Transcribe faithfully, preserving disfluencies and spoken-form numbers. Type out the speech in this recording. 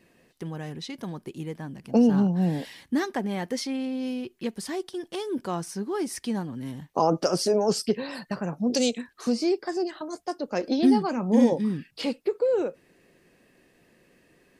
てもらえるしと思って入れたんだけどさ、うんうんうん、なんかね私やっぱ最近演歌すごい好きなのね。私も好きだから本当に藤井風にハマったとか言いながらも、うんうんうん、結局